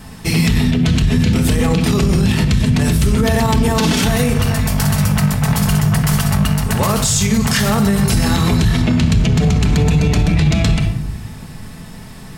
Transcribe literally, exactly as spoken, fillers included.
But they don't put that food right on your plate. Watch you coming down.